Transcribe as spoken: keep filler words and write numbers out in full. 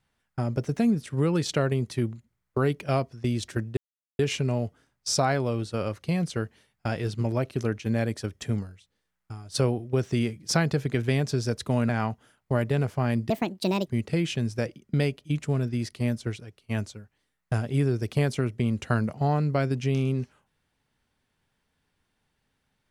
Uh, but the thing that's really starting to break up these traditional silos of cancer uh, is molecular genetics of tumors. Uh, so with the scientific advances that's going now, we're identifying different genetic mutations that make each one of these cancers a cancer. Uh, either the cancer is being turned on by the gene